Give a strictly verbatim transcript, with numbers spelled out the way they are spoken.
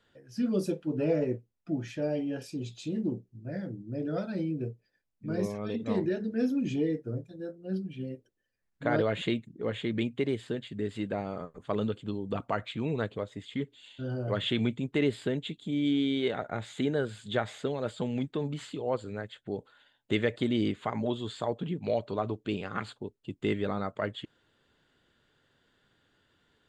Se você puder puxar e ir assistindo, né, melhor ainda. Mas você Ah, vai legal. entender do mesmo jeito, vai entender do mesmo jeito. Cara, Mas, eu achei, eu achei bem interessante desse da, falando aqui do, da parte um, né, que eu assisti. Eu ah, achei muito interessante que a- as cenas de ação, elas são muito ambiciosas, né? Tipo, teve aquele famoso salto de moto lá do penhasco que teve lá na parte